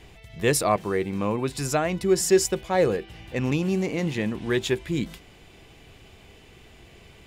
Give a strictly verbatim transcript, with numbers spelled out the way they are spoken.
This operating mode was designed to assist the pilot in leaning the engine rich of peak.